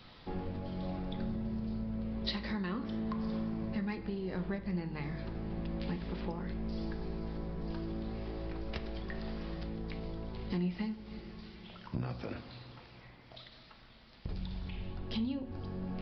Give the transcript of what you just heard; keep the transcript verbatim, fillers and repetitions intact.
Check her mouth. There might be a ribbon in there, like before. Anything? Nothing. Can you